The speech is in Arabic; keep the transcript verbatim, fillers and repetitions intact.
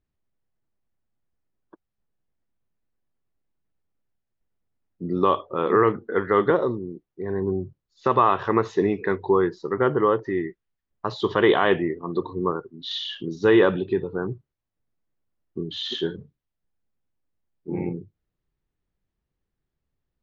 لا، الرج- الرجاء ال- يعني من سبع خمس سنين كان كويس. الرجاء دلوقتي حاسه فريق عادي عندكم في المغرب، مش مش زي قبل كده، فاهم؟ مش. مم.